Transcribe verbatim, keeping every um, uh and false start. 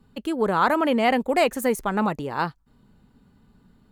ஒரு அரை மணி நேரம் கூட எக்சர்சைஸ் பண்ண மாட்டியா?